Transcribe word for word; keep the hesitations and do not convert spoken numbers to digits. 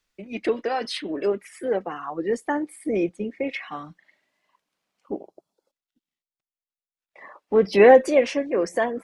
一周都要去五六次吧，我觉得三次已经非常。我我觉得健身有三